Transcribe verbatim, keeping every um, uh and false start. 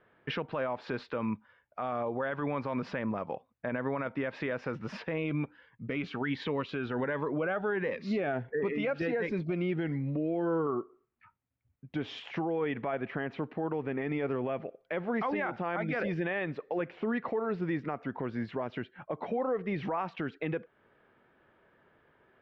official playoff system uh, where everyone's on the same level and everyone at the F C S has the same base resources or whatever, whatever it is. Yeah, but the it, F C S they, has been even more destroyed by the transfer portal than any other level. Every oh, single yeah, time the season it. ends, like three quarters of these, not three quarters of these rosters, a quarter of these rosters end up